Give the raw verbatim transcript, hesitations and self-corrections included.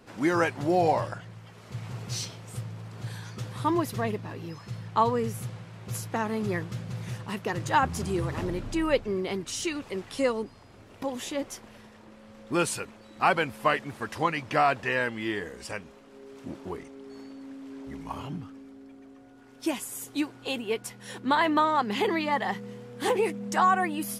We're at war. Jeez. Mom was right about you. Always spouting your, I've got a job to do and I'm gonna do it and, and shoot and kill bullshit. Listen, I've been fighting for twenty goddamn years and... Wait, your mom? Yes, you idiot. My mom, Henrietta. I'm your daughter, you